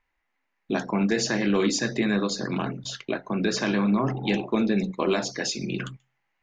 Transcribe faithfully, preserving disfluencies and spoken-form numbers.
La condesa Eloísa tiene dos hermanos, la condesa Leonor y el conde Nicolás Casimiro.